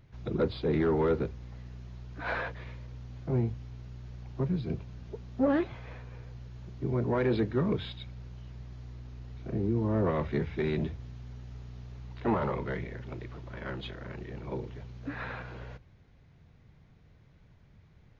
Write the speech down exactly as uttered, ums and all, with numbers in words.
But let's say you're worth it. Honey, what is it? What? You went white as a ghost. Say, you are off your feed. Come on over here. Let me put my arms around you and hold you.